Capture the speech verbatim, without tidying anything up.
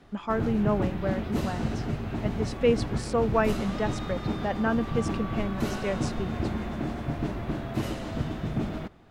hardly knowing where he went, and his face was so white and desperate that none of his companions dared speak to him.